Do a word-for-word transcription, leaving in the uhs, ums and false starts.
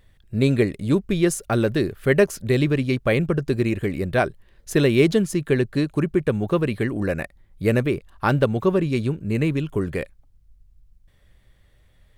நீங்கள் யூபிஎஸ் அல்லது ஃபெடெக்ஸ் டெலிவரியைப் பயன்படுத்துகிறீர்கள் என்றால், சில ஏஜன்சிகளுக்கு குறிப்பிட்ட முகவரிகள் உள்ளன, எனவே அந்த முகவரியையும் நினைவில் கொள்க.